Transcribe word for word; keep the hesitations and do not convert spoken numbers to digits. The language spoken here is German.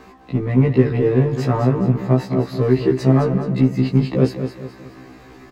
Die Menge der reellen Zahlen umfasst auch solche Zahlen, die sich nicht als